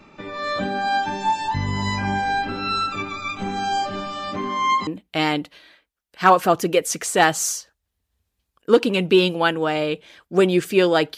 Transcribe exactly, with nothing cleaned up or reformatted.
And how it felt to get success looking and being one way when you feel like